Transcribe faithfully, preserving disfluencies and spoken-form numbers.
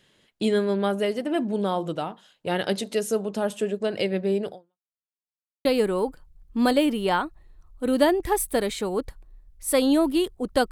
İnanılmaz derecede ve bunaldı da. Yani açıkçası bu tarz çocukların ebeveyni ol क्षयरोग, malaria, रुदंथस्तरशोथ, संयोगी ऊतक